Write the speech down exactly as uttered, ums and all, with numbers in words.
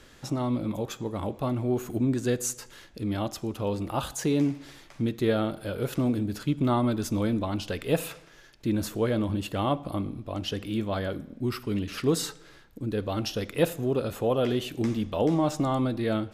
Maßnahme im Augsburger Hauptbahnhof umgesetzt im Jahr zweitausendachtzehn mit der Eröffnung in Betriebnahme des neuen Bahnsteig F, den es vorher noch nicht gab. Am Bahnsteig E war ja ursprünglich Schluss und der Bahnsteig F wurde erforderlich, um die Baumaßnahme der